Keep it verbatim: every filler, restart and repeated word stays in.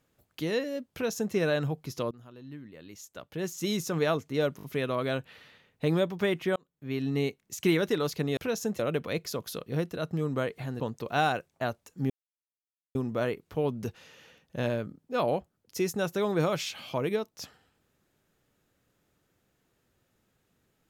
och eh, presentera en Hockeystaden Halleluja-lista, precis som vi alltid gör på fredagar. Häng med på Patreon. Vill ni skriva till oss kan ni presentera det på X också. Jag heter att Mjornberg, hennes konto är att Mjornberg podd. Eh, ja, tills nästa gång vi hörs. Ha det gött!